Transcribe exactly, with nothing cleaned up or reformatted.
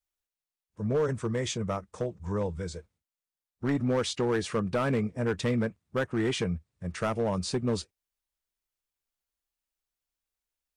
For more information about Colt Grill, visit. Read more stories from dining, entertainment, recreation, and travel on Signals.